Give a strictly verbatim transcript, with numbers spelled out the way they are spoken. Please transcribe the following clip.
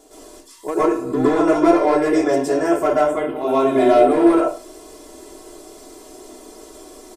और दो number already mention है, फटाफट कॉल मिला लो।